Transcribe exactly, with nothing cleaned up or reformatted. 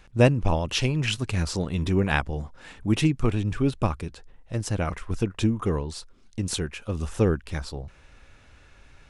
Then Paul changed the castle into an apple, which he put into his pocket, and set out with the two girls in search of the third castle.